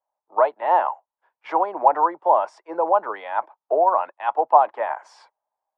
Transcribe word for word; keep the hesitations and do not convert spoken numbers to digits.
right now. Join Wondery Plus in the Wondery app or on Apple Podcasts.